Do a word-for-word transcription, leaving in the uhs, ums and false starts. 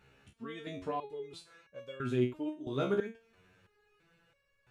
breathing problems, and there's a quote limited